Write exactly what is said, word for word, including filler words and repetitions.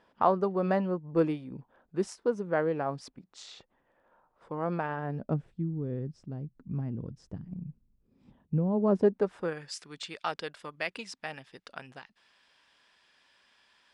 how the women will bully you. This was a very loud speech. For a man, a few words like my Lord Stein. Nor was it the first which he uttered for Becky's benefit on that